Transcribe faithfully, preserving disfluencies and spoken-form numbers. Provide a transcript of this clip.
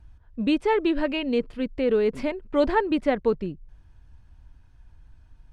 বিচার বিভাগের নেতৃত্বে রয়েছেন প্রধান বিচারপতি।